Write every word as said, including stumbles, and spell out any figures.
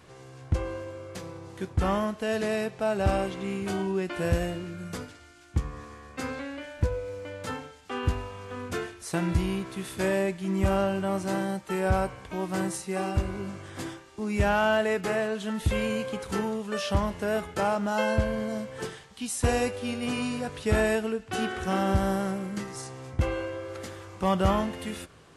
que quand elle est pas là, je dis où est-elle? Samedi tu fais guignol dans un théâtre provincial où y a les belles jeunes filles qui trouvent le chanteur pas mal. Qui c'est qui lit à Pierre le Petit Prince pendant que tu fais